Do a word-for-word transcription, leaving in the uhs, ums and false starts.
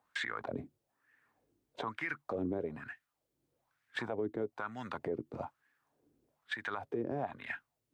asioitani. Se on kirkkaan värinen. Sitä voi käyttää monta kertaa. Siitä lähtee ääniä.